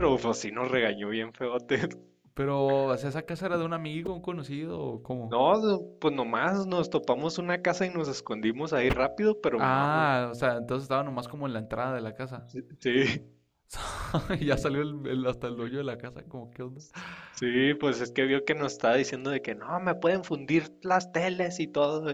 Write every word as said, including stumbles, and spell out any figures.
Pero pues sí nos regañó bien feote. Pero, o sea, ¿esa casa era de un amigo, un conocido o cómo? No, pues nomás nos topamos una casa y nos escondimos ahí rápido, pero... Ah, no. O sea, entonces estaba nomás como en la entrada de la casa. Sí. sí. Ya salió el, el, hasta el dueño de la casa, como, ¿qué onda? Sí, pues es que vio que nos estaba diciendo de que no, me pueden fundir las teles y todo.